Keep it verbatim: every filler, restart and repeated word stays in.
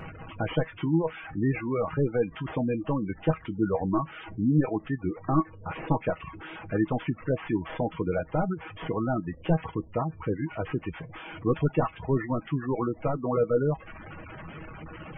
À chaque tour, les joueurs révèlent tous en même temps une carte de leur main numérotée de un à cent quatre. Elle est ensuite placée au centre de la table sur l'un des quatre tas prévus à cet effet. Votre carte rejoint toujours le tas dont la valeur